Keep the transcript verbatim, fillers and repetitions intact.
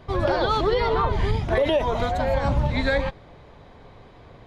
A little bit. A little bit. Easy.